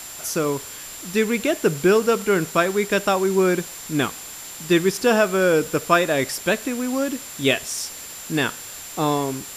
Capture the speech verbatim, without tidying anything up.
So, did we get the build-up during fight week I thought we would? No. Did we still have a, the fight I expected we would? Yes. Now, um,